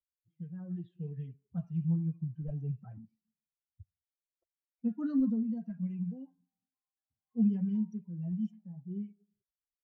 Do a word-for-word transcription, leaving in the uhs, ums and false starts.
impecable sobre patrimonio cultural del país. Recuerdo cuando vine a Tacuarembó, obviamente con la lista de